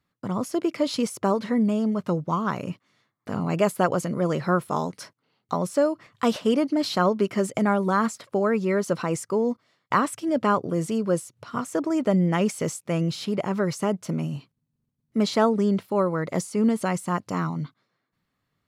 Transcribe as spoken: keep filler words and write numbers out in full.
but also because she spelled her name with a Y, though I guess that wasn't really her fault. Also, I hated Michelle because in our last four years of high school, asking about Lizzie was possibly the nicest thing she'd ever said to me. Michelle leaned forward as soon as I sat down.